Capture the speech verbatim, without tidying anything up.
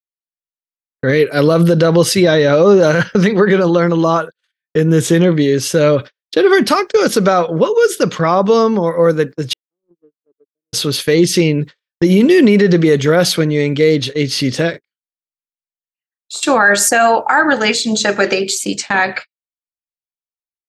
Great. I love the double C I O. Uh, I think we're going to learn a lot in this interview. So Jennifer, talk to us about what was the problem or, or the, the challenge this was facing that you knew needed to be addressed when you engaged H C Tech? Sure. So our relationship with H C Tech